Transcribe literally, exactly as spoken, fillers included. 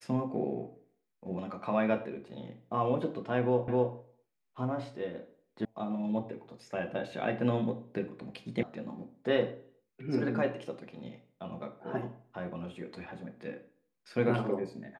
その子をなんか可愛がってるうちに、あ、もうちょっとタイ語を話して、自分あの思ってること伝えたいし、相手の思ってることも聞いてっていうのを思って、それで帰ってきた時に、あの学校のタイ語の授業を取り始めて、それがきっかけですね。